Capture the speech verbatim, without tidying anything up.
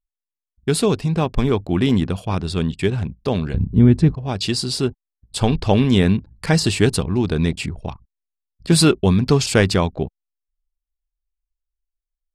有时候我听到朋友鼓励你的话的时候，你觉得很动人，因为这个话其实是从童年开始学走路的那句话，就是我们都摔跤过。